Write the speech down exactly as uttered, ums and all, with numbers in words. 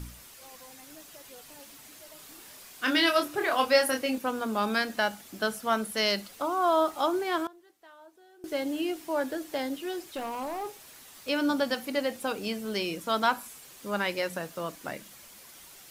I mean, it was pretty obvious, I think, from the moment that this one said, oh, only a hundred thousand, Jenny, for this dangerous job, even though they defeated it so easily. So that's when I guess I thought, like,